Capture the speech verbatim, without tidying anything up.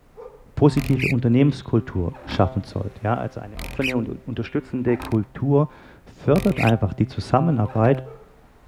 positive Unternehmenskultur schaffen sollt. Ja, also eine offene und unterstützende Kultur fördert einfach die Zusammenarbeit